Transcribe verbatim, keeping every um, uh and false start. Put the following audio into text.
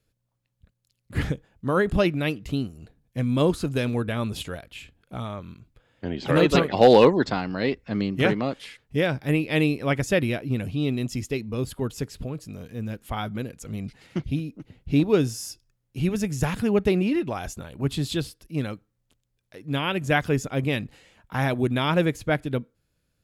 Murray played nineteen, and most of them were down the stretch. Um, and he's played like a whole overtime, right? I mean, yeah, pretty much. Yeah, and he and he, like I said, he you know he and N C State both scored six points in the in that five minutes. I mean, he he was he was exactly what they needed last night, which is just you know not exactly again. I would not have expected a